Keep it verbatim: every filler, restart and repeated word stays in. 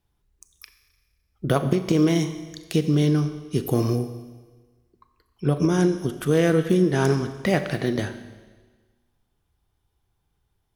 dok bed time kit meno i komwu. Lok man ocwero cwiny dano matek adada.